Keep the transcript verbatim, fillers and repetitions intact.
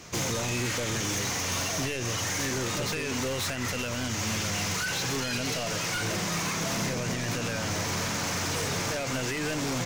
जी जी अच्छा ये दो सेंट चले हुए हैं स्टूडेंट हैं सारे के बाद जिमें चले हुए हैं अपने रीज़न हुए